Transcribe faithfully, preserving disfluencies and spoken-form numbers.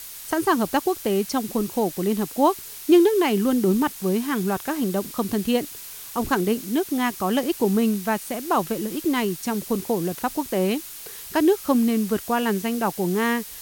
sẵn sàng hợp tác quốc tế trong khuôn khổ của Liên Hợp Quốc, nhưng nước này luôn đối mặt với hàng loạt các hành động không thân thiện. Ông khẳng định nước Nga có lợi ích của mình và sẽ bảo vệ lợi ích này trong khuôn khổ luật pháp quốc tế. Các nước không nên vượt qua làn ranh đỏ của Nga